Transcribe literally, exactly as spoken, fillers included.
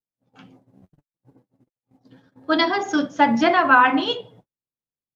पुनः सज्जनवाणी